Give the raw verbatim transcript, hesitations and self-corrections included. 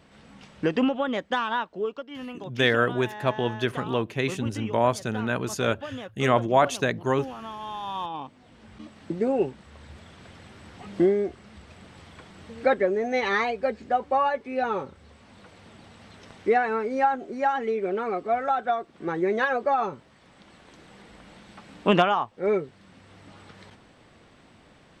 there with a couple of different locations in Boston, and that was, uh, you know, I've watched that growth.